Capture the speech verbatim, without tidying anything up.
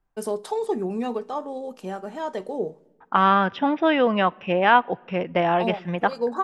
그래서 청소 용역을 따로 계약을 해야 되고, 아, 청소용역 계약? 오케이. 네, 어, 알겠습니다. 그리고